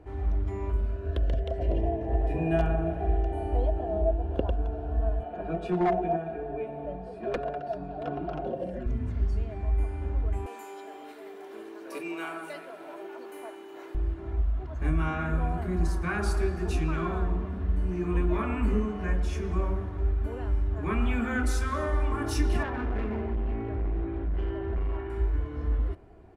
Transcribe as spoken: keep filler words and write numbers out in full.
Tonight, I helped you open out your wings, your legs and tonight, am I the greatest bastard that you know? The only one who let you go, the one you hurt so much you can't.